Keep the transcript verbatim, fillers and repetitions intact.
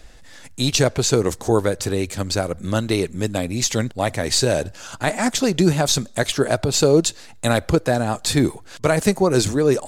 Each episode of Corvette Today comes out Monday at midnight Eastern, like I said. I actually do have some extra episodes, and I put that out too. But I think what is really